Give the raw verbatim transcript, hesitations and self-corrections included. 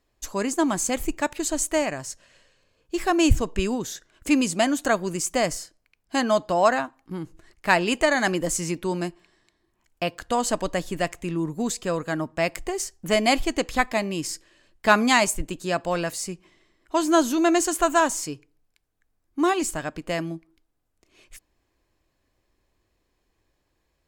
χωρίς να μας έρθει κάποιος αστέρας. Είχαμε ηθοποιούς, φημισμένους τραγουδιστές. Ενώ τώρα, μ, καλύτερα να μην τα συζητούμε. Εκτός από ταχυδακτυλουργούς και οργανοπαίκτες, δεν έρχεται πια κανείς. Καμιά αισθητική απόλαυση. Ως να ζούμε μέσα στα δάση. Μάλιστα, αγαπητέ μου.